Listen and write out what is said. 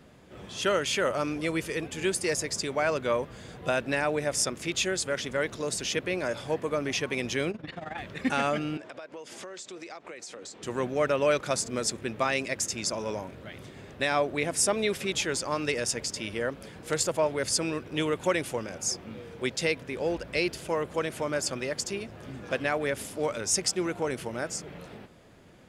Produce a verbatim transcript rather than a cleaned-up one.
Sure, sure. Um, you know, we've introduced the S X T a while ago, but now we have some features. We're actually very close to shipping. I hope we're going to be shipping in June. All right. um, but we'll first do the upgrades first to reward our loyal customers who've been buying X Ts all along. Right. Now, we have some new features on the S X T here. First of all, we have some new recording formats. Mm. We take the old eight four recording formats from the X T, mm. but now we have four, uh, six new recording formats.